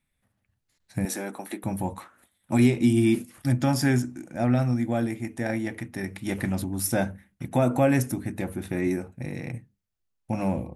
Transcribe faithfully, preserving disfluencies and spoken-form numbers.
Se, se me complica un poco. Oye, y entonces, hablando de igual de G T A, ya que te, ya que nos gusta, ¿cuál, cuál es tu G T A preferido? Eh, uno.